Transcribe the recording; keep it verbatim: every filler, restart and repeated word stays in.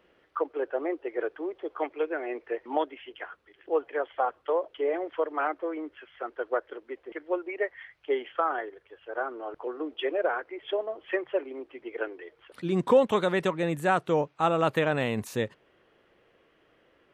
completamente gratuito e completamente modificabile, oltre al fatto che è un formato in sessantaquattro bit, che vuol dire che i file che saranno con lui generati sono senza limiti di grandezza. L'incontro che avete organizzato alla Lateranense